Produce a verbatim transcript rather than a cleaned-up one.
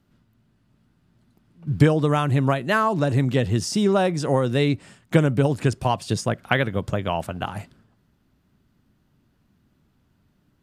build around him right now, let him get his sea legs, or are they going to build because Pop's just like, I got to go play golf and die?